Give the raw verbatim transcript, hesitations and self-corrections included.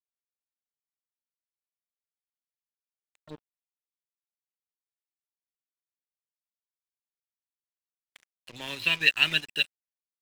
ما هو صاحبي عمل الت...